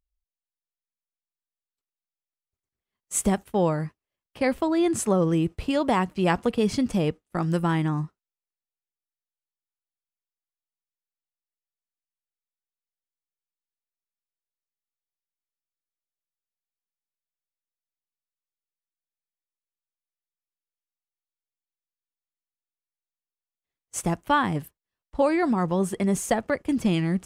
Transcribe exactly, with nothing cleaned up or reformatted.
Step four. Carefully and slowly peel back the application tape from the vinyl. Step five. Pour your marbles in a separate container